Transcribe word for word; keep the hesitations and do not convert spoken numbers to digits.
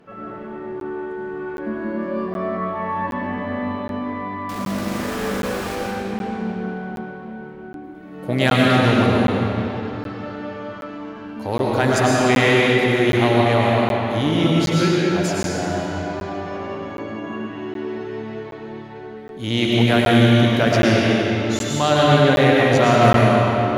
공양기도문은 거룩한 산보에 의하오며 이 음식을 받습니다. 이 공양이 끝까지 수많은 인연에 감사하며